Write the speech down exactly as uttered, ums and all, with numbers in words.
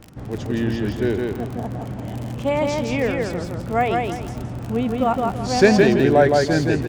which we usually do. Cashiers are great. We've got Cindy, we like Cindy.